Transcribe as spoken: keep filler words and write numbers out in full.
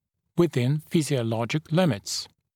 within physiologic limits.